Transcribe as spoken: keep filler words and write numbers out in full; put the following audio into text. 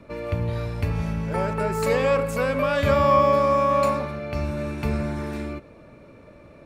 Это сердце мое